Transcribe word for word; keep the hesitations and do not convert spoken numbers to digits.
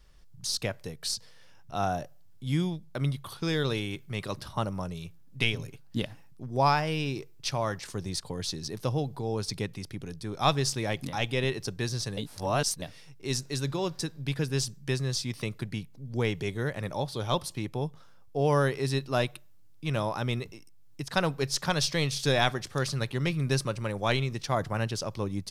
skeptics. Uh, you, I mean, you clearly make a ton of money daily. Yeah. Why charge for these courses if the whole goal is to get these people to do it? Obviously, I yeah. I get it. It's a business and it plus. Yeah. Is is the goal to because this business you think could be way bigger and it also helps people, or is it like, you know, I mean, it's kind of it's kind of strange to the average person. Like, you're making this much money. Why do you need to charge? Why not just upload YouTube